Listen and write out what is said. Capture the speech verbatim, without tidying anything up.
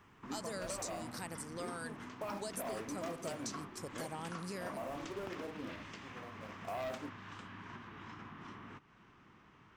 others to kind of learn what's the appropriate thing. Do you put that on your...